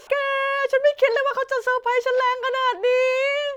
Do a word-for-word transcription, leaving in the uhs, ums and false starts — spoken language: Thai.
แกฉันไม่คิดเลยว่าเขาจะเซอร์ไพรส์ฉันแรงขนาดนี้